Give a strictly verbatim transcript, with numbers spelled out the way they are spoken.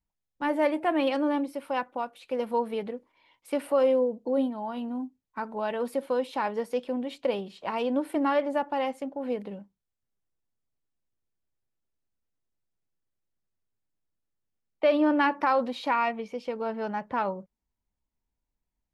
Mas ali também, eu não lembro se foi a Pops que levou o vidro, se foi o, o Nhonho agora, ou se foi o Chaves. Eu sei que um dos três. Aí no final eles aparecem com o vidro. Tem o Natal do Chaves, você chegou a ver o Natal?